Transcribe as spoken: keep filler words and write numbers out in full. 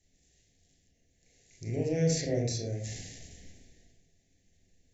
новая франция